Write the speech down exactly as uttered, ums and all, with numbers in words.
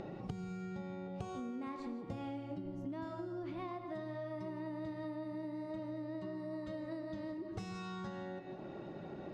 Imagine there's no heaven.